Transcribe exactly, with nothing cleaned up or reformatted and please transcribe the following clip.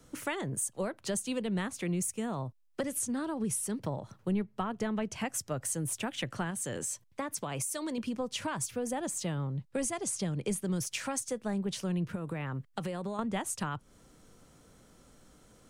friends, or just even to master a new skill. But it's not always simple when you're bogged down by textbooks and structured classes. That's why so many people trust Rosetta Stone. Rosetta Stone is the most trusted language learning program, available on desktop,